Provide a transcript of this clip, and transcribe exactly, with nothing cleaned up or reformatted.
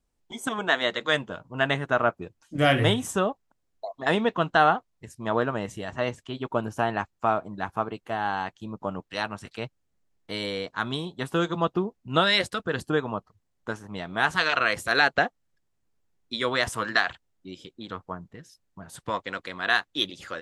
Hizo una, mira, te cuento, una anécdota rápido. Me Dale. hizo, a mí me contaba, es, mi abuelo me decía, ¿sabes qué? Yo cuando estaba en la, fa- en la fábrica químico-nuclear, no sé qué, eh, a mí, yo estuve como tú, no de esto, pero estuve como tú. Entonces, mira, me vas a agarrar esta lata y yo voy a soldar. Y dije, ¿y los guantes? Bueno, supongo que no quemará. Y el hijo